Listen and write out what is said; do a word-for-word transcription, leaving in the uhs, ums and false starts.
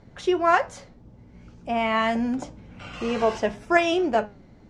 you want and be able to frame the